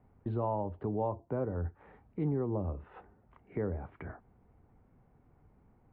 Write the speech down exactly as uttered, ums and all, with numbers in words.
Resolve to walk better in your love hereafter.